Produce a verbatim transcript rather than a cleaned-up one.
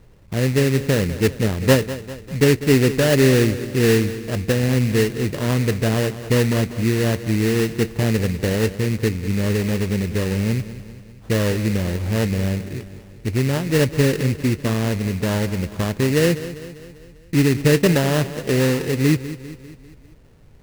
I didn't do anything just now. But basically what that is, is a band that is on the ballot so much year after year, it's just kind of embarrassing because you know they're never going to go in. So, you know, hell man, if you're not going to put M C five and the Dolls in the proper list, either take them off or at least